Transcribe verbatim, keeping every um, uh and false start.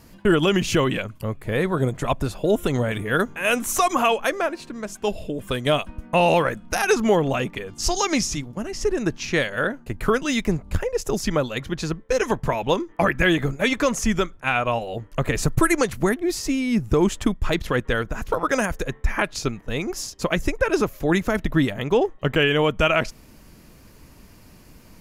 Here, let me show you. Okay, we're gonna drop this whole thing right here. And somehow I managed to mess the whole thing up. All right, that is more like it. So let me see, when I sit in the chair, okay, currently you can kind of still see my legs, which is a bit of a problem. All right, there you go. Now you can't see them at all. Okay, so pretty much where you see those two pipes right there, that's where we're gonna have to attach some things. So I think that is a forty-five degree angle. Okay, you know what? That actually...